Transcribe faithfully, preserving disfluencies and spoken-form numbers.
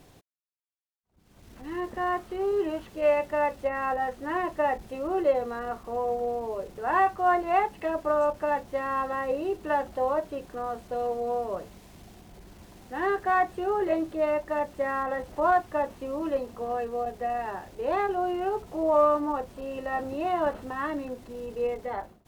На катилишке катялась, на катюле маховой, два колечка прокатяла и платочек носовой. На катюленьке катялась, под катюленькой вода, белую юбку омочила, мне от маменьки беда.